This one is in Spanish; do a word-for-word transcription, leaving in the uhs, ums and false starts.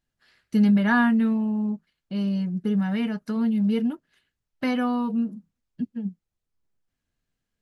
Tienen verano, eh, primavera, otoño, invierno, pero mm, ujú,